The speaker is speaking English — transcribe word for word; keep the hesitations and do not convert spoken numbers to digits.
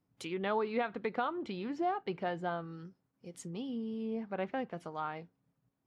Do you know what you have to become to use that? Because, um, it's me. But I feel like that's a lie.